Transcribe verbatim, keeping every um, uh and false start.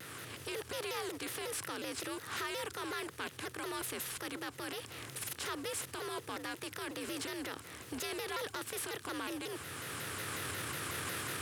imperial defence କଲେଜରୁ higher command ପାଠ୍ୟକ୍ରମ ଶେଷ କରିବା ପରେ ଛବିଶତମ ପଦାତିକ ଡିଭିଜନର ଜେନେରାଲ ଅଫିସର କମାଣ୍ଡିଂ